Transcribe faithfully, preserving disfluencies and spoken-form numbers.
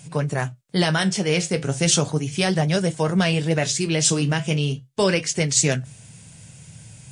contra, la mancha de este proceso judicial dañó de forma irreversible su imagen y, por extensión,